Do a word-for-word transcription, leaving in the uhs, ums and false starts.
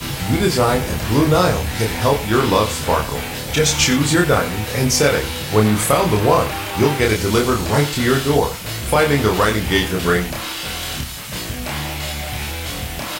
UDesign and Blue Nile can help your love sparkle. Just choose your diamond and setting. When you've found the one, you'll get it delivered right to your door. Finding the right engagement ring